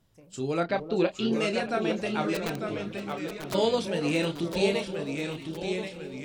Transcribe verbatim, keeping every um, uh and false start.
Subo la captura, inmediatamente, inmediatamente, todos me dijeron, tú tienes, me dijeron, tú tienes, me dijeron.